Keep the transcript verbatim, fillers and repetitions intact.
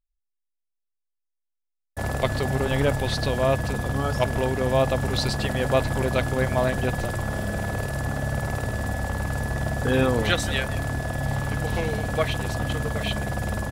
Pak to budu někde postovat, no, uploadovat a budu se s tím jebat kvůli takovým malým dětem. Jo. Úžasně. Vypukl v bašně, skočil do bašny.